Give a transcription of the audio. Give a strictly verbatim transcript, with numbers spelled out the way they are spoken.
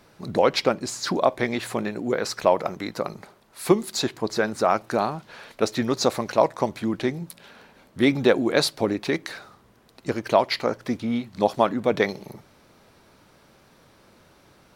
Deutschland ist zu abhängig von den U S-Cloud-Anbietern. fünfzig Prozent sagt gar, dass die Nutzer von Cloud Computing wegen der U S-Politik ihre Cloud-Strategie nochmal überdenken.